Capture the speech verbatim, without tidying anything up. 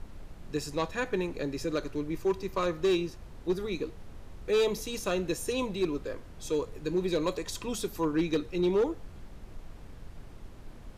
This is not happening, and they said like it will be forty-five days with Regal. A M C signed the same deal with them, so the movies are not exclusive for Regal anymore.